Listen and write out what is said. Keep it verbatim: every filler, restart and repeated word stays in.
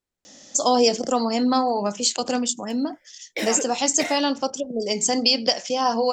آه، هي فترة مهمة وما فيش فترة مش مهمة، بس باحس فعلًا فترة إن الإنسان بيبدأ فيها هو